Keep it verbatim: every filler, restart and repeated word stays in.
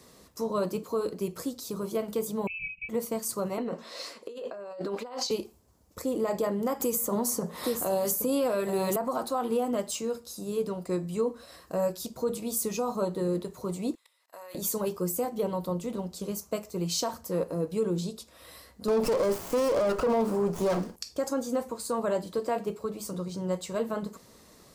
pour des, des prix qui reviennent quasiment au le faire soi-même. Et euh, donc là, j'ai pris la gamme Natessence. Euh, c'est euh, le laboratoire Léa Nature qui est donc bio, euh, qui produit ce genre de, de produits. Euh, ils sont écossaires, bien entendu, donc qui respectent les chartes euh, biologiques. Donc euh, c'est, euh, comment vous dire, quatre-vingt-dix-neuf pour cent voilà, du total des produits sont d'origine naturelle, vingt-deux pour cent